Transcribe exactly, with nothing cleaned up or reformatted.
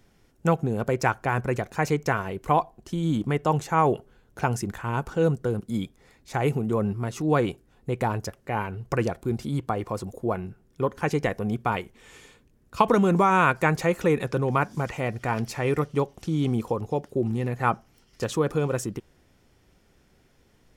นอกเหนือไปจากการประหยัดค่าใช้จ่ายเพราะที่ไม่ต้องเช่าคลังสินค้าเพิ่มเติมอีกใช้หุ่นยนต์มาช่วยในการจัดการประหยัดพื้นที่ไปพอสมควรลดค่าใช้จ่ายตัวนี้ไปเขาประเมินว่าการใช้เครนอัตโนมัติมาแทนการใช้รถยกที่มีคนควบคุมเนี่ยนะครับจะช่วยเพิ่มประสิทธิ